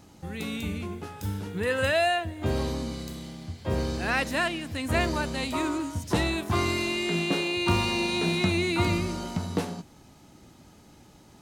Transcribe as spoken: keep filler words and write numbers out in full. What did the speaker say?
Millennium, I tell you things ain't what they used to be.